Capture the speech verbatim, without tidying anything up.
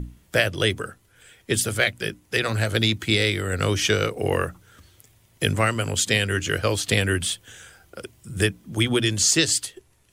bad labor. It's the fact that they don't have an E P A or an OSHA or environmental standards or health standards uh, that we would insist